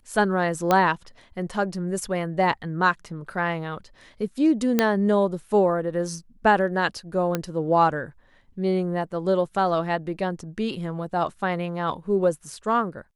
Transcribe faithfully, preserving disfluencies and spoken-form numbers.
Sunrise laughed, and tugged him this way and that, and mocked him, crying out, "If you do not know the ford, it is better not to go into the water," meaning that the little fellow had begun to beat him without finding out who was the stronger.